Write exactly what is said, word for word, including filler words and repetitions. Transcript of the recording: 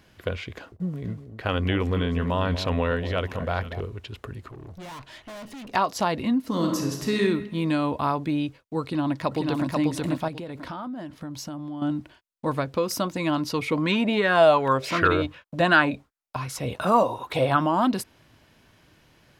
eventually kind of noodling in your mind somewhere. You got to come back to it, which is pretty cool. Yeah, and I think outside influences too. You know, I'll be working on a couple different things, and if I get a comment from someone, or if I post something on social media, or if somebody, sure. then I I say, oh, okay, I'm on to.